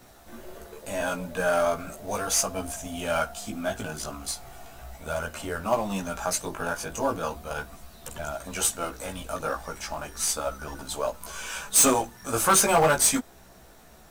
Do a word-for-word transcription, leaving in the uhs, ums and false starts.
and um, what are some of the uh, key mechanisms that appear not only in the Pascal protected door build, but uh, in just about any other Quicktronics uh, build as well. So the first thing I wanted to